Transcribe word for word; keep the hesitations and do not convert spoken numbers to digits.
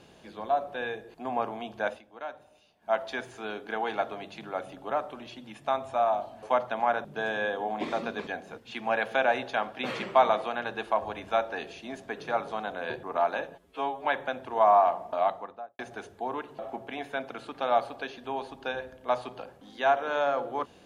izolate, numărul mic de asigurați, acces greoi la domiciliul asiguratului și distanța foarte mare de o unitate de urgență. Și mă refer aici în principal la zonele defavorizate și în special zonele rurale, tocmai pentru a acorda aceste sporuri cuprinse între o sută la sută și două sute la sută. Iar ori